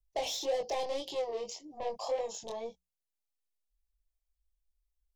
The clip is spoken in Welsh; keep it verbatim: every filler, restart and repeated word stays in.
Felly o dan ei gilydd mewn colofnau.